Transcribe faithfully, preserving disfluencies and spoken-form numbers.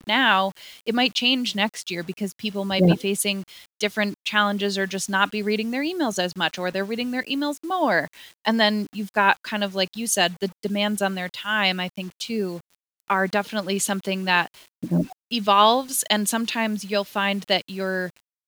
now, it might change next year because people might yeah. be facing different challenges or just not be reading their emails as much, or they're reading their emails more. And then you've got kind of, like you said, the demands on their time, I think, too, are definitely something that yeah. evolves. And sometimes you'll find that your